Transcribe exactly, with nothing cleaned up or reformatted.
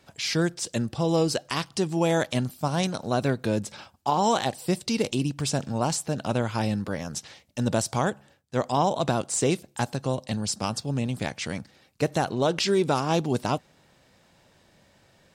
Shirts and polos, activewear, and fine leather goods, all at fifty to eighty percent less than other high-end brands. And the best part? They're all about safe, ethical, and responsible manufacturing. Get that luxury vibe without...